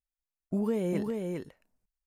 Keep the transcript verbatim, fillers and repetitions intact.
Ureel. Ureel.